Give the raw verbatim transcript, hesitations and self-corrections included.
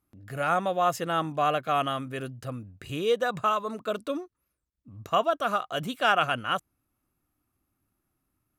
ग्रामवासिनां बालकानां विरुद्धं भेदभावं कर्तुं भवतः अधिकारः नास्ति।